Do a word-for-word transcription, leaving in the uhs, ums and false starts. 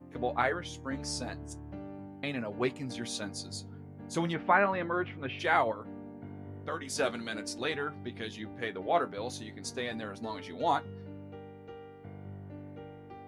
Well, Irish Spring scent and awakens your senses. So when you finally emerge from the shower, thirty-seven minutes later, because you pay the water bill so you can stay in there as long as you want,